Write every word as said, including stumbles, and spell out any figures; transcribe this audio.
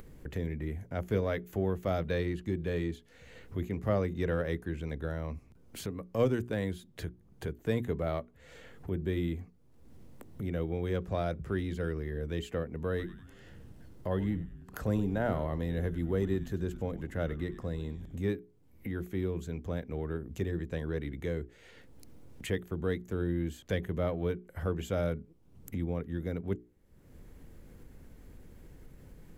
Opportunity. I feel like four or five days, good days, we can probably get our acres in the ground. Some other things to, to think about would be, you know, when we applied pre's earlier, are they starting to break? Are you clean now? I mean, have you waited to this point to try to get clean, get your fields in planting order, get everything ready to go? Check for breakthroughs. Think about what herbicide you want. You're going to. What